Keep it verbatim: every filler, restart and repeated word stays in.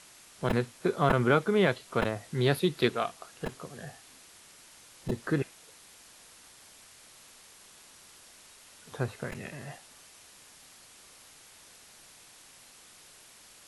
まあ、ネット、あの、ブラックミラー結構ね、見やすいっていうか、結構ね、ゆっくり、確かにね。